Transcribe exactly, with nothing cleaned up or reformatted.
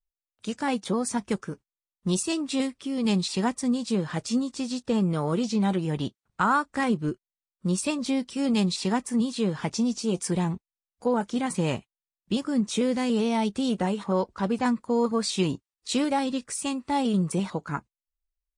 議会調査局。にせんじゅうきゅうねんしがつにじゅうはちにち時点のオリジナルより、アーカイブ。にせんじゅうきゅうねんしがつにじゅうはちにち閲覧。故明生。美軍中大 エーアイティー 大砲火備弾候補首位。中大陸戦隊員ゼホカ。